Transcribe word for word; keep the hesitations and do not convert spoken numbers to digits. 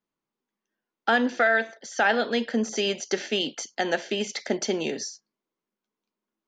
Unferth silently concedes defeat and the feast continues.